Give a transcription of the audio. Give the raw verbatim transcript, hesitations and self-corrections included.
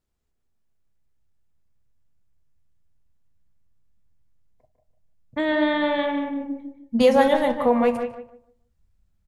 Mm, diez años en coma.